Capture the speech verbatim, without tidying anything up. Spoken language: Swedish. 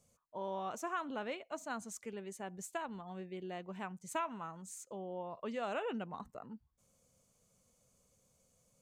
Och så handlade vi och sen så skulle vi så här bestämma om vi ville gå hem tillsammans och, och göra den där maten.